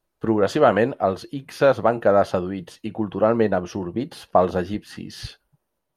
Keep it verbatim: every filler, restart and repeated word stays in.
Progressivament, els hikses van quedar seduïts i culturalment absorbits pels egipcis.